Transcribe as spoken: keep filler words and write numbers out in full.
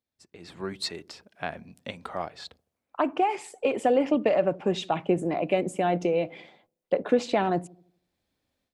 is rooted um, in Christ. I guess it's a little bit of a pushback, isn't it, against the idea that Christianity